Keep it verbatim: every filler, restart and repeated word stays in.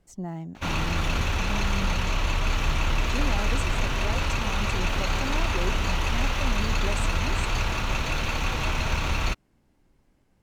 His name. You know, this is a great time to reflect on our week and count the many blessings